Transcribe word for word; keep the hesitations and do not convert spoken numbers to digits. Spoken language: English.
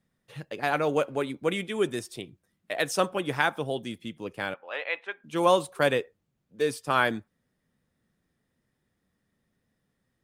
like, I don't know what what you what do you do with this team? At some point, you have to hold these people accountable. And, and to Joel's credit, this time,